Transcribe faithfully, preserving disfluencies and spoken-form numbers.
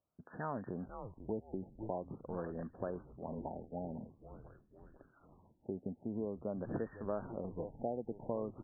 challenging with these plugs already in place one by one. So you can see here again the fishhook as it started to close,